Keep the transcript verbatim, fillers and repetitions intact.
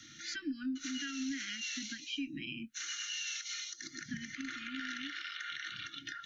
Someone from down there could, like, shoot me. So if you do,